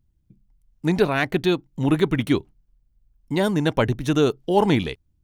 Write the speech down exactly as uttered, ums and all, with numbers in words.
നിന്റെ റാക്കറ്റ് മുറുകെ പിടിക്കൂ. ഞാൻ നിന്നെ പഠിപ്പിച്ചത് ഓർമ്മയില്ലേ?